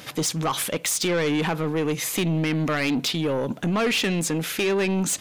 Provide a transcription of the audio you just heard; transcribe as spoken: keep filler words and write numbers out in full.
this rough exterior. You have a really thin membrane to your emotions and feelings.